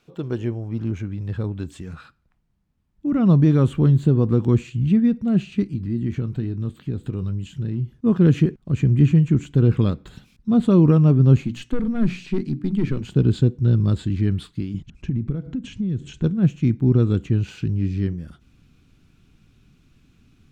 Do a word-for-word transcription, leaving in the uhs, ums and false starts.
O tym będziemy mówili już w innych audycjach. Uran obiega Słońce w odległości dziewiętnaście przecinek dwie jednostki astronomicznej w okresie osiemdziesięciu czterech lat. Masa Urana wynosi czternaście przecinek pięćdziesiąt cztery masy ziemskiej, czyli praktycznie jest czternaście i pół raza cięższy niż Ziemia.